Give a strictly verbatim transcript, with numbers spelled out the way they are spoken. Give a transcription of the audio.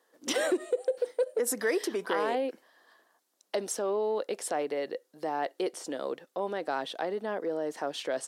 It's great to be great. I am so excited that it snowed. Oh my gosh, I did not realize how stressed